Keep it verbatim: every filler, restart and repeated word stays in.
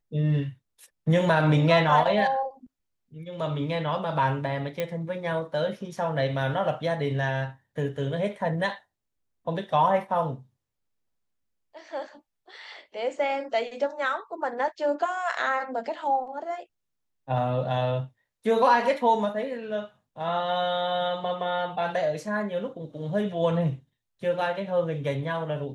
Ừm, nhưng mà mình nghe Không phải nói á, cô. nhưng mà mình nghe nói mà bạn bè mà chơi thân với nhau tới khi sau này mà nó lập gia đình là từ từ nó hết thân á, không biết có hay không? Để xem, tại vì trong nhóm của mình nó chưa có ai mà kết hôn hết đấy. ờ ờ Chưa có ai kết hôn mà thấy là- ờ, mà mà bạn bè ở xa nhiều lúc cũng cũng hơi buồn này, chưa có ai kết hôn gần gần nhau là rủ